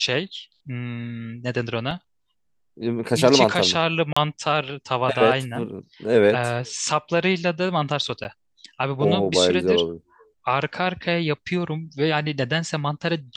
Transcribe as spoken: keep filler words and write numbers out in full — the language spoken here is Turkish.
şey hmm, ne denir ona? E, Kaşarlı İçi mantar mı? kaşarlı mantar tavada Evet. aynen. fır- Evet. Ee, saplarıyla da mantar sote. Abi bunu Oo, bir baya güzel süredir oluyor. arka arkaya yapıyorum ve yani nedense mantara